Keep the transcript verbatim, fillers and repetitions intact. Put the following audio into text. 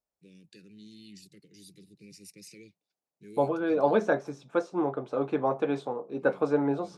un permis, je sais pas, je sais pas trop comment ça se passe là-bas. Mais ouais, En vrai, en vrai, c'est accessible facilement comme ça. Ok, bah intéressant. Et ta troisième maison, ce